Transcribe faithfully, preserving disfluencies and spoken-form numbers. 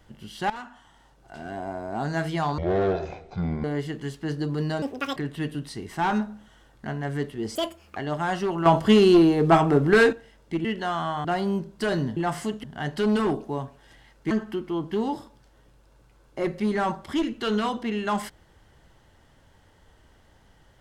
tout ça, euh, en avion, euh, cette espèce de bonhomme qui tuait toutes ces femmes, il en avait tué sept. Alors un jour, l'on pris Barbe Bleue, puis lui dans, dans une tonne, il en fout un tonneau, quoi. Puis tout autour, et puis il en pris le tonneau, puis il l'en